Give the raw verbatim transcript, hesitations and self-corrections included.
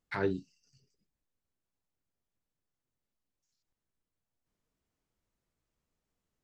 差异。